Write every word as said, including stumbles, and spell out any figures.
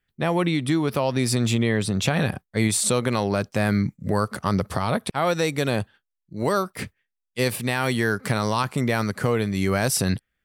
Now, what do you do with all these engineers in China? Are you still going to let them work on the product? How are they going to work if now you're kind of locking down the code in the U S and